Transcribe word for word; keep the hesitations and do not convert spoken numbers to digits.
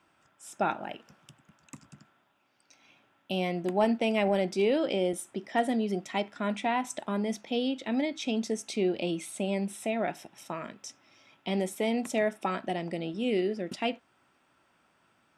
Spotlight. And the one thing I want to do is, because I'm using type contrast on this page, I'm going to change this to a sans serif font. And the sans serif font that I'm going to use, or type,